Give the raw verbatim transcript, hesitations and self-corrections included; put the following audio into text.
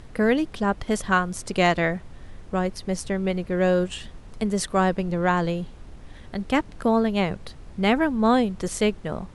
Curly clapped his hands together, writes Mister Minnigerode in describing the rally, and kept calling out, "Never mind the signal,